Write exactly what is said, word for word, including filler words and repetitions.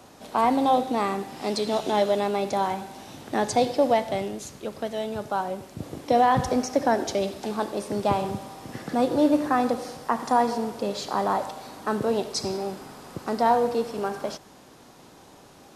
I am an old man, and do not know when I may die. Now take your weapons, your quiver and your bow. Go out into the country and hunt me some game. Make me the kind of appetising dish I like, and bring it to me, and I will give you my fish.